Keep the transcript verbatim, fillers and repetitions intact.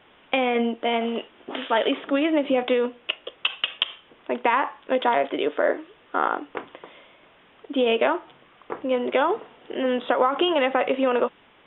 and then just lightly squeeze, and if you have to, like that, which I have to do for um, Diego, get him to go, and then start walking, and if, I, if you want to go